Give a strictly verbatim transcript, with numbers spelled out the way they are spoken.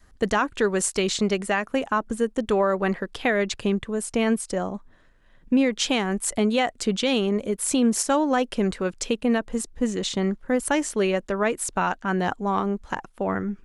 The doctor was stationed exactly opposite the door when her carriage came to a standstill. Mere chance, and yet to Jane it seemed so like him to have taken up his position precisely at the right spot on that long platform.